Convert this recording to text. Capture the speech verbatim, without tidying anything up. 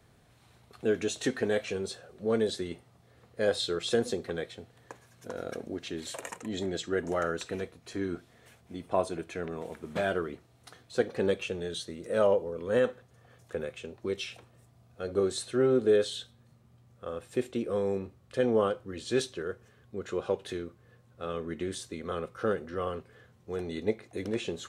there are just two connections. One is the S or sensing connection, uh, which is using this red wire is connected to the positive terminal of the battery. Second connection is the L or lamp connection, which uh, goes through this uh, fifty ohm ten watt resistor, which will help to uh, reduce the amount of current drawn when the ignition switch